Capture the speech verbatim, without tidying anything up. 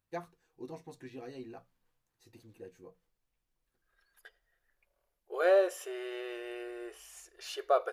carte, autant je pense que Jiraiya il l'a, ces techniques-là, tu vois. Ouais, c'est. Je sais pas,